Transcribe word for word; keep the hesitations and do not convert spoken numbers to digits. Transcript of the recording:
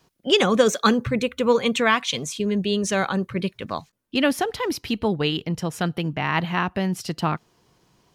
you know, those unpredictable interactions. Human beings are unpredictable. You know, sometimes people wait until something bad happens to talk